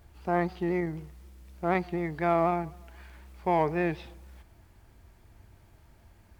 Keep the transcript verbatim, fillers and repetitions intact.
Thank you. Thank you, God, for this